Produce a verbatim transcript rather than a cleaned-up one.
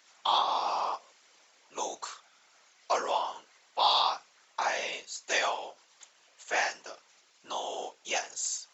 Ah, look around, but I still find no ants.